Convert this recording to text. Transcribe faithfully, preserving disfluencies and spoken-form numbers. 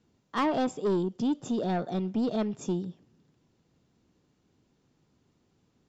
I S A, D T L and B M T.